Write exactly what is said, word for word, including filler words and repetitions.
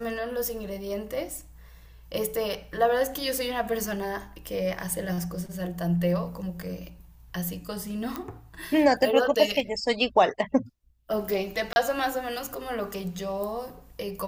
menos los ingredientes. Este, la verdad es que yo soy una persona que hace las cosas al tanteo, como que así cocino, No te pero preocupes que te, yo soy igual. ok, te paso más o menos como lo que yo he